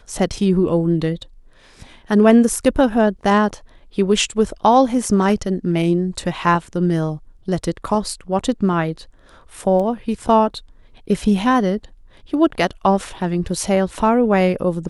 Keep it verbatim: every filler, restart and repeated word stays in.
said he who owned it. And when the skipper heard that, he wished with all his might and main to have the mill, let it cost what it might, for, he thought, if he had it, he would get off having to sail far away over the